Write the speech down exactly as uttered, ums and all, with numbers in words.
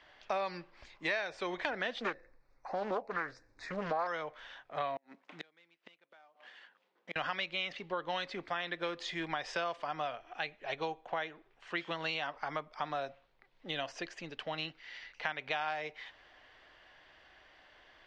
Um, yeah, so we kind of mentioned it. Home openers tomorrow. Um, you know, made me think about, you know, how many games people are going to, planning to go to. Myself, I'm a, I, I go quite frequently. I'm, I'm a, I'm a, you know, sixteen to twenty kind of guy.